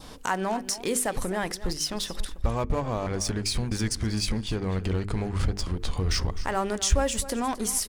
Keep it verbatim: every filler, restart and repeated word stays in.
à Nantes et sa première exposition surtout. Par rapport à la sélection des expositions qu'il y a dans la galerie, comment vous faites votre choix ? Alors notre choix justement, il se